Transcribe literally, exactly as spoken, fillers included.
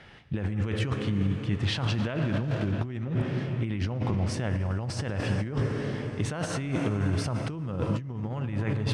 Il avait une voiture qui, qui était chargée d'algues, donc de goémons, et les gens ont commencé à lui en lancer à la figure. Et ça, c'est euh, le symptôme du moment, les agressions